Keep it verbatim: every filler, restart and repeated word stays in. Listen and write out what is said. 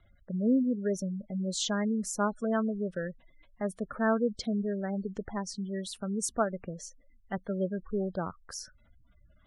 The moon had risen and was shining softly on the river as the crowded tender landed the passengers from the Spartacus at the Liverpool docks.